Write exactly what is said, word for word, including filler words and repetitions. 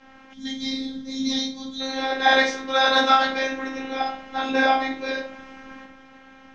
direction நல்ல அமைப்பு